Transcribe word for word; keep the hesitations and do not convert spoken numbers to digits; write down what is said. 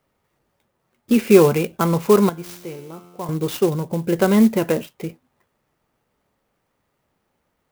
I fiori hanno forma di stella quando sono completamente aperti.